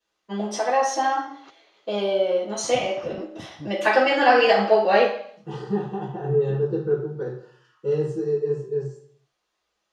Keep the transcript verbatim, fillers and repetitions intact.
Mucha grasa, eh, no sé, me está cambiando la vida un poco ahí. Mira, no te preocupes. Es, es, es